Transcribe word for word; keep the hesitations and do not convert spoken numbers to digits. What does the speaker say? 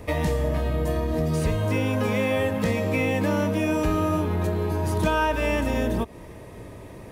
Sitting here thinking of you, striving and hoping.